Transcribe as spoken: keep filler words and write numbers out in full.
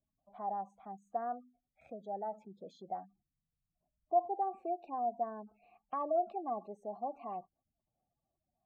پرست هستم خجالت می‌کشیدم. با خودم فکر کردم الان که مدرسه ها تعطیل